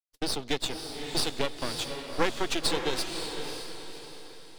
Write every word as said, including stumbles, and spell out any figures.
This will get you. This is a gut punch. Ray Pritchard said this.